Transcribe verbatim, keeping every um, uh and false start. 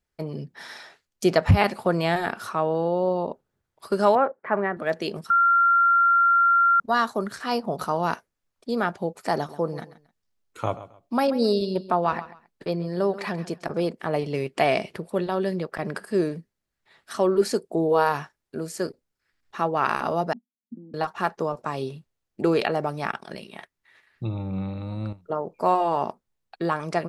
เป็นจิตแพทย์คนเนี้ยเขา คือเขาก็ทำงานปกติของ เขา ว่าคนไข้ของเขาอะ ที่มาพบแต่ละคนน่ะ ครับ ไม่มีประวัติเป็นโรคทางจิตเวชอะไรเลย แต่ทุกคนเล่าเรื่องเดียวกัน ก็คือ เขารู้สึกกลัว รู้สึกผวาว่าแบบ ลักพาตัวไปโดยอะไรบางอย่าง อะไรอย่างเงี้ย อืม แล้วก็หลังจาก